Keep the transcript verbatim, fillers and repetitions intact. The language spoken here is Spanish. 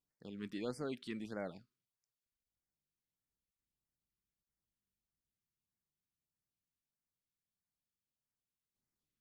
El mentiroso y quién dice la verdad.